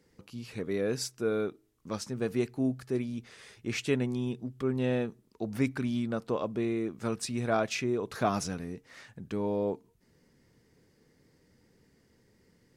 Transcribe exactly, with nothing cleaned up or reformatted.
velkých hvězd vlastně ve věku, který ještě není úplně obvyklý na to, aby velcí hráči odcházeli do